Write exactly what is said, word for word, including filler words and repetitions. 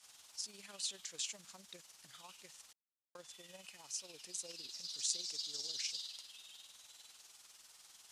See how Sir Tristram hunteth and hawketh forth within the castle with his lady, and forsaketh your worship.